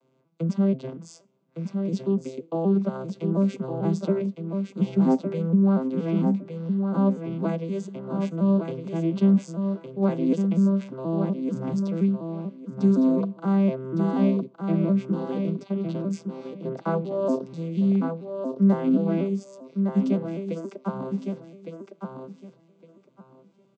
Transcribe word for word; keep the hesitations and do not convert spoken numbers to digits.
Intelligence. Intelligence. This will be all about emotional mastery. Emotional if you have been wondering of what is emotional intelligence, what is emotional mastery, do I am my emotional intelligence, and I will give you nine ways you can think of.